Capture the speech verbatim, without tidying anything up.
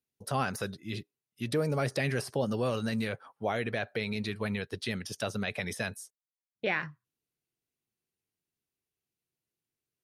time. So you, you're doing the most dangerous sport in the world and then you're worried about being injured when you're at the gym. It just doesn't make any sense. Yeah.